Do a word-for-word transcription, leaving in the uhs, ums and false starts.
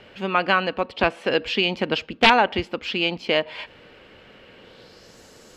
wymagany podczas przyjęcia do szpitala, czy jest to przyjęcie